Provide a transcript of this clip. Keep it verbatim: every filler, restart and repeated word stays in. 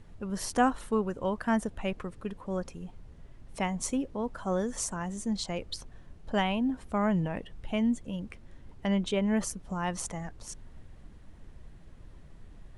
It was stuffed full with all kinds of paper of good quality. Fancy, all colours, sizes and shapes, plain, foreign note, pens, ink, and a generous supply of stamps.